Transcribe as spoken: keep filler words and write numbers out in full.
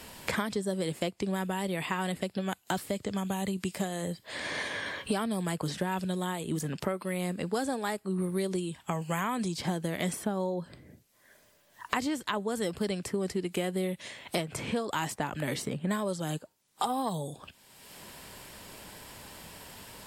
conscious of it affecting my body or how it affected my, affected my body, because y'all know Mike was driving a lot. He was in the program. It wasn't like we were really around each other. And so I just, I wasn't putting two and two together until I stopped nursing. And I was like, oh,